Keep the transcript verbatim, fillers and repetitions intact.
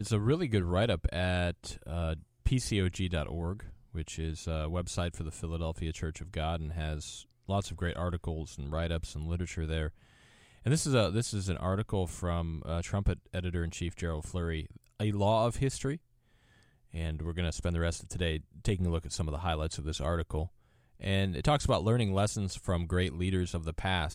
It's a really good write-up at uh, P C O G dot org, which is a website for the Philadelphia Church of God, and has lots of great articles and write-ups and literature there. And this is a this is an article from uh, Trumpet Editor-in-Chief Gerald Flurry, A Law of History, and we're going to spend the rest of today taking a look at some of the highlights of this article. And it talks about learning lessons from great leaders of the past.